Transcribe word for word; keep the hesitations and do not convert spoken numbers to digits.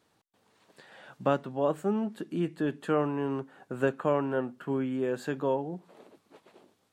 But wasn't it turning the corner two years ago?